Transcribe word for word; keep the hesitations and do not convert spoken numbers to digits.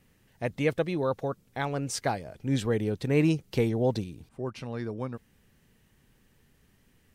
At D F W Airport, Alan Skaya, News Radio ten eighty K U L D. Fortunately, the winter...